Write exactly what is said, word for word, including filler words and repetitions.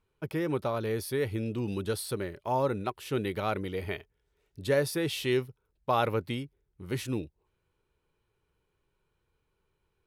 کے مطالعے سے ہندو مجسمے اور نقش و نگار ملے ہیں جیسے شیو، پاروتی، وشنو۔